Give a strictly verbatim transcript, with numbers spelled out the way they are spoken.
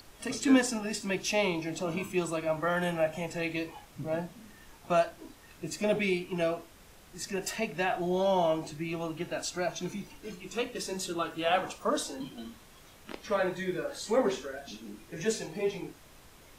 It takes two minutes at least to make change until he feels like I'm burning and I can't take it, right? But it's going to be, you know, it's going to take that long to be able to get that stretch. And if you if you take this into like the average person trying to do the swimmer stretch, they're just impinging